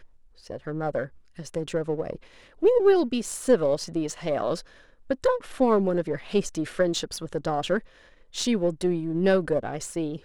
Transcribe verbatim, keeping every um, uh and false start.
said her mother, as they drove away. "We will be civil to these Hales, but don't form one of your hasty friendships with the daughter. She will do you no good, I see."